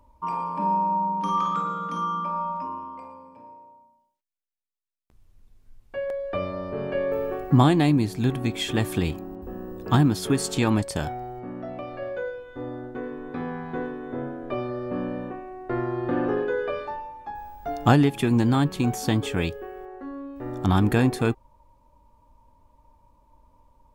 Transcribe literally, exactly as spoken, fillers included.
My name is Ludwig Schleffli. I am a Swiss geometer. I lived during the nineteenth century, and I'm going to open